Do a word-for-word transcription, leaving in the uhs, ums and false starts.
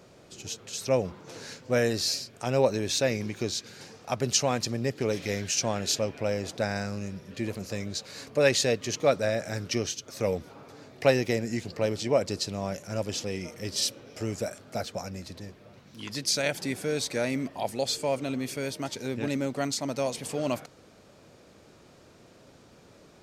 Just, just throw them. Whereas I know what they were saying because I've been trying to manipulate games, trying to slow players down and do different things. But they said, just go out there and just throw them. Play the game that you can play, which is what I did tonight. And obviously, it's proved that that's what I need to do. You did say after your first game, I've lost five nil in my first match at the yeah. Willie Mill Grand Slam of darts before, and I've